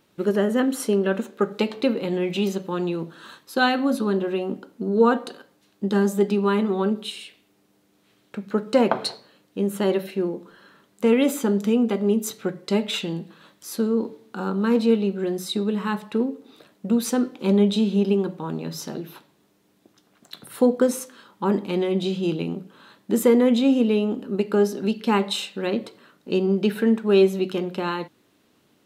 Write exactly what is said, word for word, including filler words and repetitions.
because as I'm seeing a lot of protective energies upon you. So I was wondering, what does the divine want to protect inside of you? There is something that needs protection. So uh, my dear Librans, you will have to do some energy healing upon yourself. Focus on energy healing. This energy healing, because we catch, right? In different ways we can catch.